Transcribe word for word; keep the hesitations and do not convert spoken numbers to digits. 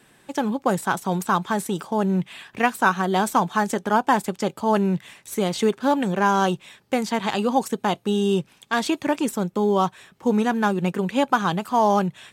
จำนวนผู้ป่วยสะสม สามพันสี่ คนรักษาหายแล้ว สองพันเจ็ดร้อยแปดสิบเจ็ด คนเสียชีวิตเพิ่มหนึ่งรายเป็นชายไทยอายุหกสิบแปดปีอาชีพธุรกิจส่วนตัวภูมิลำเนาอยู่ในกรุงเทพมหานคร